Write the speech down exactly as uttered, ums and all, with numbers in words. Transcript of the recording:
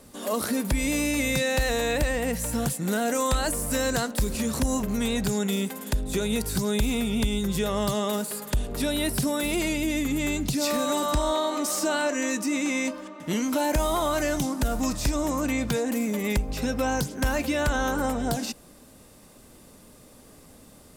آخه بی احساس نرو از دلم، تو که خوب میدونی جای تو اینجاست، جای تو اینجاست. چرا بام سردی؟ این قرارمون نبود جوری بری که بد نگشت.